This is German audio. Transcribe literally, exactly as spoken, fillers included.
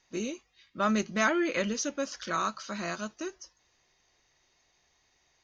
B. war mit Mary Elizabeth Clark verheiratet.